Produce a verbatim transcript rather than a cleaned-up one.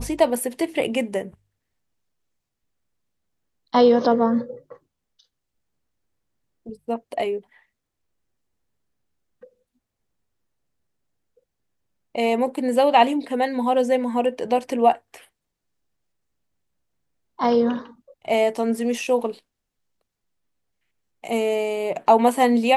بسيطة بس بتفرق جدا. ايوه طبعا. بالظبط ايوه. آه، ممكن نزود عليهم كمان مهارة زي مهارة إدارة الوقت. ايوه. آه، تنظيم الشغل. آه، او مثلا اللي